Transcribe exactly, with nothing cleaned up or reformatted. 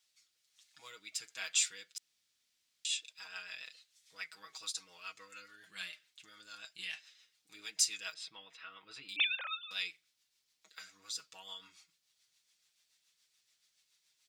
what we took that trip at, like, we're close to Moab or whatever. Right. Do you remember that? Yeah. We went to that small town. Was it, like, was it Balm?